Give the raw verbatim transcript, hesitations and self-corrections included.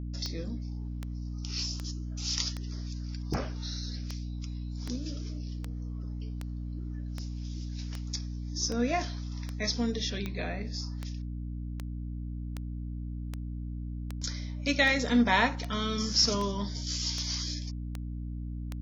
two, so yeah, I just wanted to show you guys. Hey guys, I'm back. Um, so